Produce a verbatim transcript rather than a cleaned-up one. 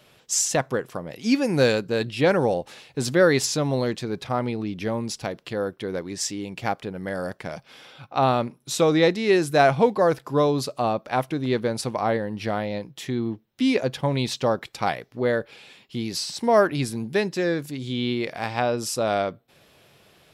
separate from it. Even the the general is very similar to the Tommy Lee Jones type character that we see in Captain America. Um, so the idea is that Hogarth grows up after the events of Iron Giant to be a Tony Stark type, where he's smart, he's inventive, he has uh,